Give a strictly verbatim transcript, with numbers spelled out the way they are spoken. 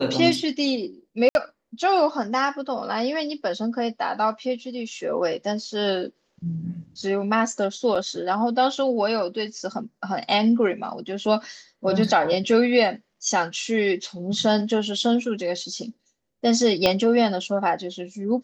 的东西。PhD 没有就有很大不同啦，因为你本身可以达到 PhD 学位，但是嗯只有 Master 硕士。然后当时我有对此很很 angry 嘛，我就说我就找研究院想去重申就是申诉这个事情，但是研究院的说法就是，如